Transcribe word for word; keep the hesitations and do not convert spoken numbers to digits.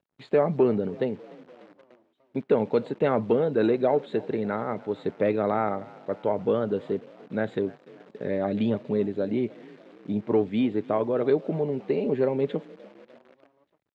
Você tem uma banda, não tem? Então, quando você tem uma banda, é legal pra você treinar, pô, você pega lá com a tua banda, você, né, você é, alinha com eles ali, e improvisa e tal. Agora, eu como não tenho, geralmente eu